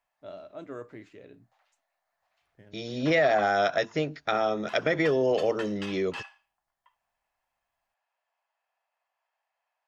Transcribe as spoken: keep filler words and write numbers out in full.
uh, underappreciated. Yeah, I think um, I might be a little older than you.